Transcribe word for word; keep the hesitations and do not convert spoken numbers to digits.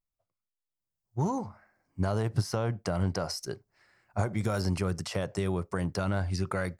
Woo! Another episode done and dusted. I hope you guys enjoyed the chat there with Brent Dunner. He's a great